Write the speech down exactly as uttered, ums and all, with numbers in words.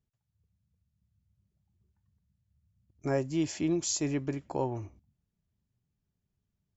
найди фильм с серебряковым